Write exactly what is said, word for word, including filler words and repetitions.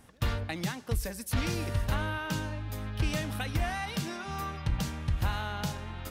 And Yankel says it's me. I, ki em chayenu.